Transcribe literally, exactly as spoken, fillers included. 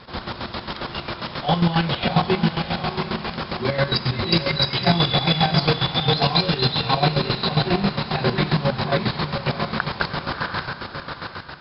online shopping, where the biggest challenge I have with Amazon is how I get something at a reasonable price.